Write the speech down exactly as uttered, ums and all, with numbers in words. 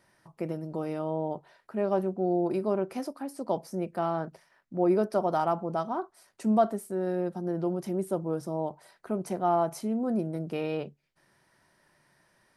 받게 되는 거예요. 그래가지고 이거를 계속 할 수가 없으니까 뭐 이것저것 알아보다가 줌바 테스 봤는데 너무 재밌어 보여서 그럼 제가 질문이 있는 게